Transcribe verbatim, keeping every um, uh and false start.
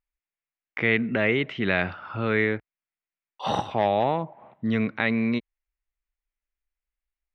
Cái đấy thì là hơi khó, nhưng anh nghĩ